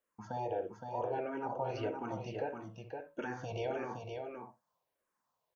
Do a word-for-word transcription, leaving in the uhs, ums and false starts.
federal, órgano de la policía política, prefirió no